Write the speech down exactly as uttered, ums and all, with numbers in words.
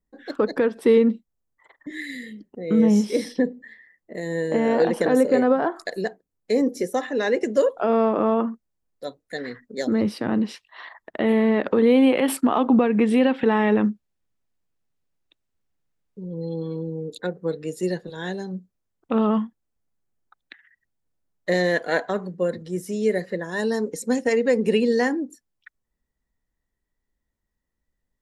فكرتيني. ماشي. ماشي. آه، اقول آه، لك انا اسألك انا سؤال. بقى. لا، انتي صح اللي عليك الدور. اه اه. طب تمام، يلا. ماشي معلش. آه، قوليلي اسم اكبر جزيرة في العالم. مم، اكبر جزيرة في العالم. اه. آه، اكبر جزيرة في العالم اسمها تقريبا جرينلاند.